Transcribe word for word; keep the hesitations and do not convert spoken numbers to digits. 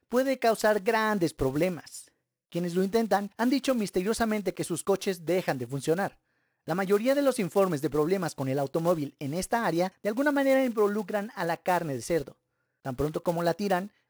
puede causar grandes problemas. Quienes lo intentan han dicho misteriosamente que sus coches dejan de funcionar. La mayoría de los informes de problemas con el automóvil en esta área de alguna manera involucran a la carne de cerdo. Tan pronto como la tiran,